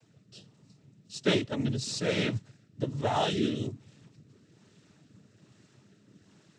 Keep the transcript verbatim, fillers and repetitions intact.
state. I'm going to save the value